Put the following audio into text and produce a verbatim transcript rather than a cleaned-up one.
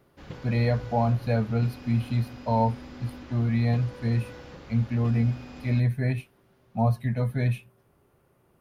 Prey upon several species of estuarine fish, including killifish, mosquitofish.